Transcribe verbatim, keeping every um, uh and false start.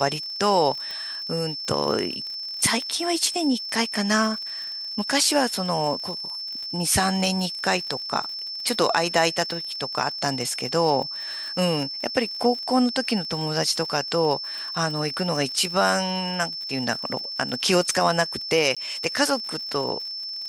割と、うんと、最近はいちねんにいっかいかな。昔はその、こに、さんねんにいっかいとか、ちょっと間空いた時とかあったんですけど、うん、やっぱり高校の時の友達とかと、あの、行くのが一番、なんていうんだろう、あの、気を使わなくて、で、家族と